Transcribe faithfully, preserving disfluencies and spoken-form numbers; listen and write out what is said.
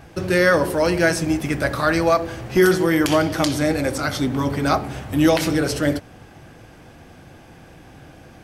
There, or for all you guys who need to get that cardio up, here's where your run comes in and it's actually broken up, and you also get a strength